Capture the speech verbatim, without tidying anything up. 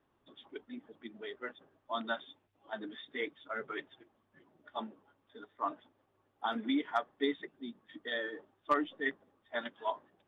scrutiny has been wavered on this, and the mistakes are about to come to the front. And we have basically uh, Thursday, ten o'clock,